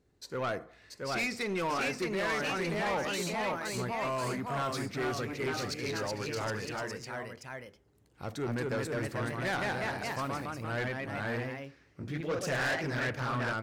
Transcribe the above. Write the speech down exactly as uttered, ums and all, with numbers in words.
Stay like, stay like. Signor, signor, signor, signor. Oh, you pronounce your J's like J's like J's are all retarded, retarded, retarded, retarded. I have to admit that was pretty funny. Yeah, yeah, it's funny, right? When people attack and then I pound on